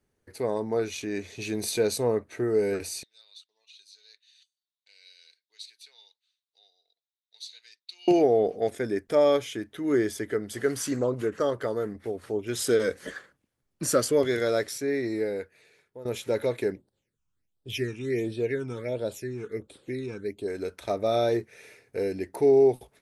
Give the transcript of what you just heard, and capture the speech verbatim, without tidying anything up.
Toi, hein, moi, j'ai j'ai une situation un peu euh, similaire en ce moment, je te dirais. Euh, où est-ce que, tu sais, on, on- on se réveille tôt, on, on fait les tâches et tout, et c'est comme, c'est comme s'il manque de temps quand même pour, pour juste euh, s'asseoir et relaxer. Et, euh, ouais, non, je suis d'accord que gérer, gérer un horaire assez occupé avec euh, le travail, euh, les cours.